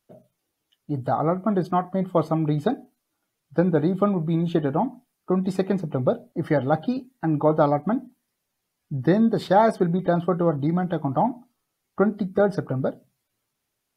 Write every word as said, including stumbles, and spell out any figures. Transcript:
If the allotment is not made for some reason, then the refund would be initiated on twenty-second September. If you are lucky and got the allotment, then the shares will be transferred to our demat account on twenty-third September.